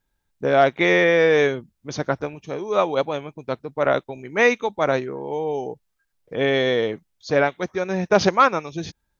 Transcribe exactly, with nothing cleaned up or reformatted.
De verdad que me sacaste mucho de duda. Voy a ponerme en contacto para, con mi médico para yo. Eh, serán cuestiones de esta semana. No sé si